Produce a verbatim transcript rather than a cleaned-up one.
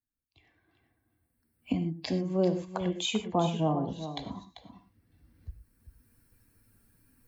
эн тэ вэ включи, пожалуйста.